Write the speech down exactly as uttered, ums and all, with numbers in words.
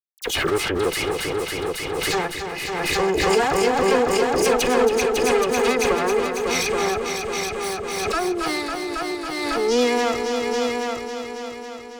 Nie.